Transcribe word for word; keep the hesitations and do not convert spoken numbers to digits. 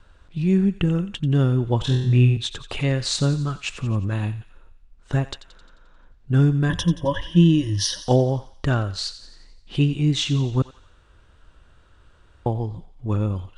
You don't know what it means to care so much for a man that, no matter what he is or does, he is your whole world.